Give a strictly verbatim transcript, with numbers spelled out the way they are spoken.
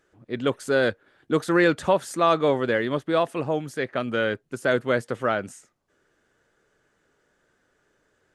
It looks a looks a real tough slog over there. You must be awful homesick on the, the southwest of France.